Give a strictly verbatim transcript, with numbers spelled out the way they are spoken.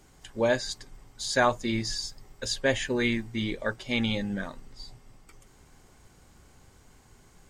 West, southeast, especially the Acarnanian Mountains.